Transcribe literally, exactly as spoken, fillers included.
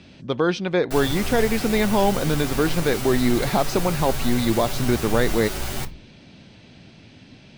the version of it where you try to do something at home, and then there's a version of it where you have someone help you, you watch them do it the right way.